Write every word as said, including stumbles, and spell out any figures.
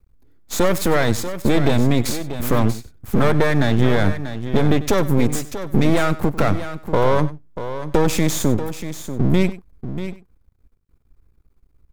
soft rice wey dem mix from northern Nigeria. Dem dey chop with miyan kuka or toshi soup. Big big